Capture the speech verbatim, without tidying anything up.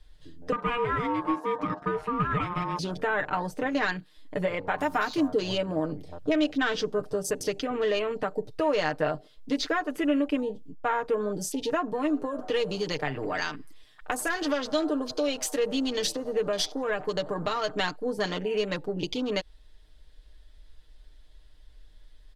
Zyrtar australian dhe e pata fatin të jem unë. Jam i kënaqur për këtë sepse kjo më lejon ta kuptoj atë, diçka të cilën nuk kemi patur mundësi që ta bëjmë për tre vitet e kaluara. Assange vazhdon të luftojë ekstradimin në Shtetet e Bashkuara ku dhe përballet me akuza në lidhje me publikimin e